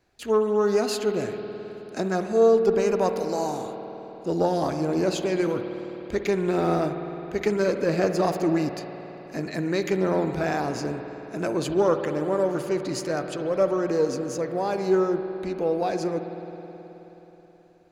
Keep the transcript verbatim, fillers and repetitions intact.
It's where we were yesterday. And that whole debate about the law, the law, you know, yesterday they were picking uh, picking the, the heads off the wheat and, and making their own paths, and, and that was work, and they went over fifty steps or whatever it is, and it's like, why do your people, why is it a